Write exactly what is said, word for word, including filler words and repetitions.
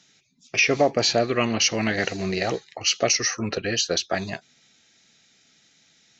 Això va passar durant la Segona Guerra Mundial als passos fronterers d'Espanya.